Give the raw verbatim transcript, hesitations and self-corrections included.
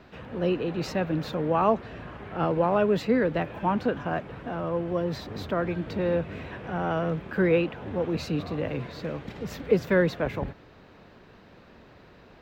Late eighty-seven. So while uh, while I was here, that Quonset hut uh, was starting to uh, create what we see today. So it's it's very special.